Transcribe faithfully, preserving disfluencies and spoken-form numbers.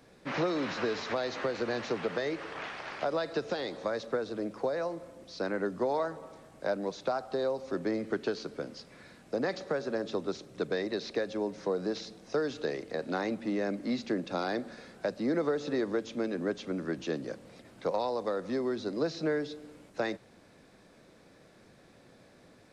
Concludes this vice presidential debate. I'd like to thank Vice President Quayle, Senator Gore, Admiral Stockdale for being participants. The next presidential debate is scheduled for this Thursday at nine p m Eastern Time at the University of Richmond in Richmond, Virginia. To all of our viewers and listeners, thank you.